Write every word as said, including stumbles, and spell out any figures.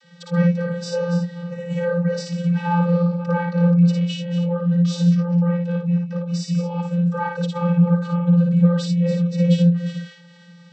diagnosis, and the risk if you have a B R C A mutation or Lynch syndrome, right, that we, that we see often. B R C A is probably more common than the R C A mutation.